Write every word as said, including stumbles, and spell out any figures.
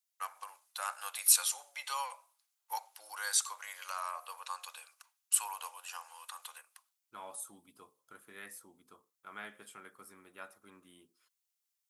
una brutta notizia subito oppure scoprirla dopo tanto tempo, solo dopo diciamo tanto tempo? No, subito, preferirei subito. A me piacciono le cose immediate, quindi